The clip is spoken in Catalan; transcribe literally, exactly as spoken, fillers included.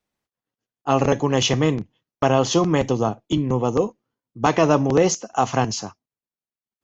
El reconeixement per al seu mètode innovador va quedar modest a França.